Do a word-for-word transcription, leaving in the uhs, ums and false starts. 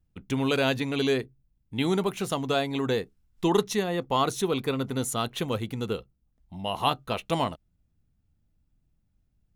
ചുറ്റുമുള്ള രാജ്യങ്ങളിലെ ന്യൂനപക്ഷ സമുദായങ്ങളുടെ തുടർച്ചയായ പാർശ്വവൽക്കരണത്തിന് സാക്ഷ്യം വഹിക്കുന്നത് മഹാകഷ്ടമാണ്.